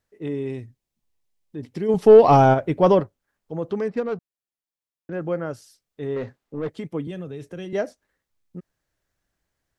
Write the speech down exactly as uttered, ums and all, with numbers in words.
eh, el triunfo a Ecuador. Como tú mencionas, tener buenas, eh, un equipo lleno de estrellas,